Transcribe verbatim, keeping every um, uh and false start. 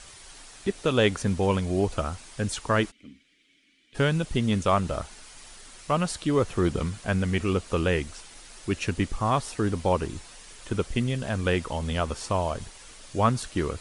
Dip the legs in boiling water and scrape them. Turn the pinions under. Run a skewer through them and the middle of the legs, which should be passed through the body, to the pinion and leg on the other side. One skewer